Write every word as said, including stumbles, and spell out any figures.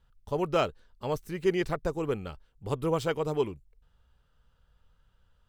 খবরদার আমার স্ত্রীকে নিয়ে ঠাট্টা করবেন না। ভদ্র ভাষায় কথা বলুন।